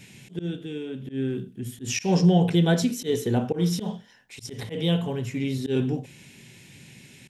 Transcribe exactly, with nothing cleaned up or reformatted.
de, de- de- de ce changement climatique, c'est c'est la pollution. Tu sais très bien qu'on utilise beaucoup